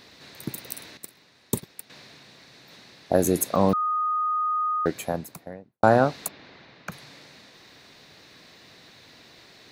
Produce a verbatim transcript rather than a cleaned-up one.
has its own transparent file.